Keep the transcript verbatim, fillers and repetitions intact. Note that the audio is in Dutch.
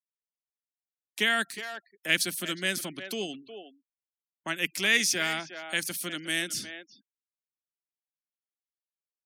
Kerk heeft een fundament van beton. Maar een ecclesia heeft een fundament